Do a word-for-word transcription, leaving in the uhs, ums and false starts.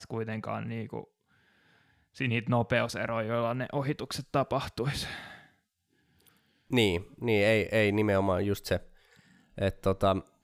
kuitenkaan niinku niitä nopeuseroja, joilla ne ohitukset tapahtuisi. Niin, niin ei, ei nimenomaan just se, että tota,